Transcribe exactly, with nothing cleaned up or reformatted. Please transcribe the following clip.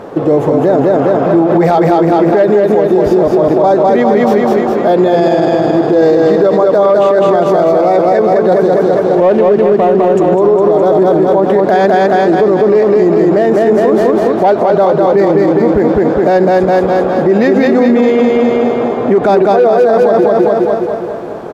From them, them, them. We have we have prepared for this uh, for the past three weeks, and uh, with the Gideon Chef everybody has we're only waiting for tomorrow to arrive in the country, and and it's going to play in the men's singles while while they're playing, and and and believe you me, you can call yourself for the